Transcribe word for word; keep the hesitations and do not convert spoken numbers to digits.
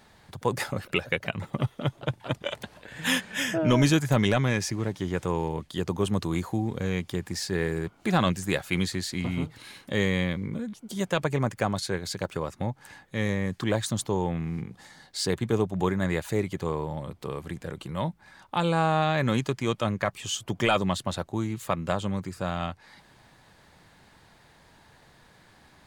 Το πω, όχι πλάκα κάνω. Νομίζω ότι θα μιλάμε σίγουρα και για, το, και για τον κόσμο του ήχου ε, και της, ε, πιθανόν της διαφήμισης ή uh-huh. ε, και για τα επαγγελματικά μας σε, σε κάποιο βαθμό. Ε, τουλάχιστον στο, σε επίπεδο που μπορεί να ενδιαφέρει και το, το ευρύτερο κοινό. Αλλά εννοείται ότι όταν κάποιος του κλάδου μας μας ακούει, φαντάζομαι ότι θα...